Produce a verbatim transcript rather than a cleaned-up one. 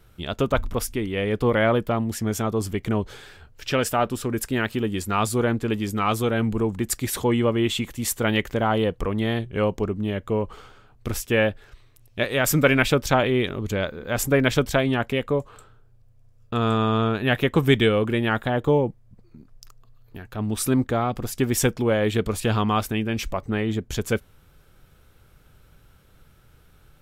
A to tak prostě je, je to realita, musíme se na to zvyknout. V čele státu jsou vždycky nějaký lidi s názorem, ty lidi s názorem budou vždycky schojívavější k té straně, která je pro ně, jo, podobně jako prostě, já, já jsem tady našel třeba i, dobře, já jsem tady našel třeba i nějaký jako, uh, nějaký jako video, kde nějaká jako, nějaká muslimka prostě vysvětluje, že prostě Hamas není ten špatnej, že přece